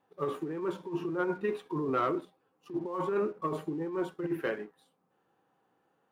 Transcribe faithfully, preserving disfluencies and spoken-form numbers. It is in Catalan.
Els fonemes consonàntics coronals s'oposen als fonemes perifèrics.